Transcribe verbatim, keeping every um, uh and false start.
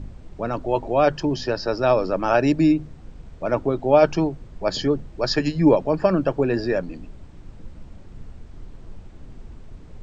wanakuwako watu siasa zao za magharibi, wanakuweko watu wasio wasiojijua. Kwa mfano nitakuelezea mimi.